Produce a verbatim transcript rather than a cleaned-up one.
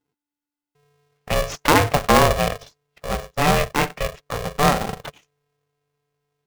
In spite of all this, she was very active on the board.